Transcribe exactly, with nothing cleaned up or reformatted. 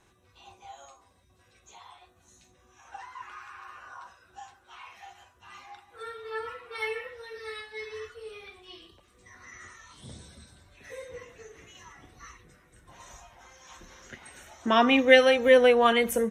Hello, Duds. I'm never gonna have any candy. Mommy really, really wanted some